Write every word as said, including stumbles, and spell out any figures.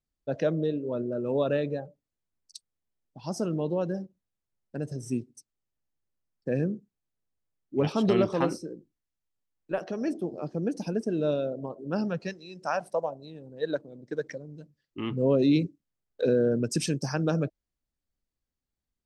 بكمل ولا اللي هو راجع. فحصل الموضوع ده، انا اتهزيت، فاهم؟ والحمد لله عشان حل خلاص. لا كملته، كملت حليت ال- مهما كان ايه، انت عارف طبعا ايه، انا قايل لك قبل كده الكلام ده، ان مم. هو ايه، آه ما تسيبش الامتحان مهما